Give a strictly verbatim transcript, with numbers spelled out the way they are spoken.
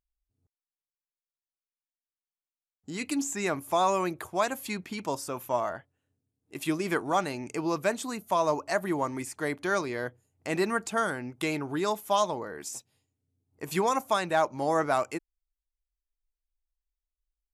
You can see I'm following quite a few people so far. If you leave it running, it will eventually follow everyone we scraped earlier, and in return, gain real followers. If you want to find out more about